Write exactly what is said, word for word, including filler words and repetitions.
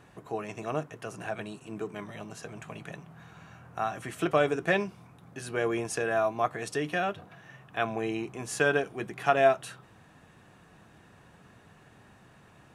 record anything on it. It doesn't have any inbuilt memory on the seven twenty pen. Uh, if we flip over the pen, this is where we insert our micro S D card, and we insert it with the cutout